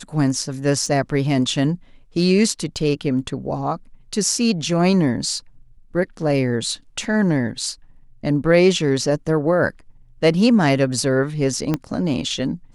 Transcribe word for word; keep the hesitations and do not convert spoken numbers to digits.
consequence of this apprehension, he used to take him to walk to see joiners, bricklayers, turners, and braziers at their work, that he might observe his inclination